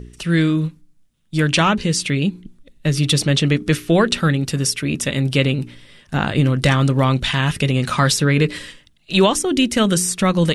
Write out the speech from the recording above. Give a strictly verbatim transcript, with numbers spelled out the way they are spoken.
through your job history, as you just mentioned, before turning to the streets and getting, uh, you know, down the wrong path, getting incarcerated. You also detail the struggle that